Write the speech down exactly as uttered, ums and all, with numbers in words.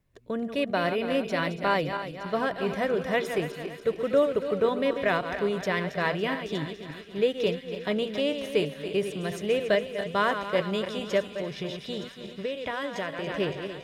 उनके बारे में जान पाई, वह इधर उधर से, टुकड़ों टुकड़ों में प्राप्त हुई जानकारियाँ थीं, लेकिन, अनिकेत से, इस मसले पर, बात करने की जब कोशिश की, वे टाल जाते थे